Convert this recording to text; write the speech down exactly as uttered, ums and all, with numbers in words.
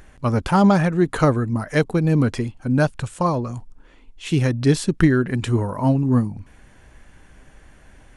By the time I had recovered my equanimity enough to follow, she had disappeared into her own room.